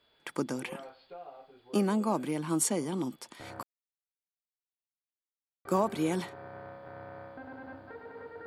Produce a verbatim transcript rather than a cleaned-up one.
på dörren. Innan Gabriel hann säga något. Gabriel!